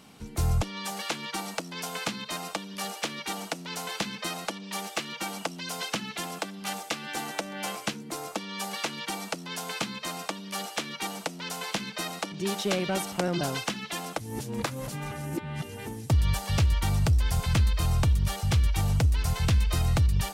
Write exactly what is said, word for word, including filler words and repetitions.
D J Buzz Promo.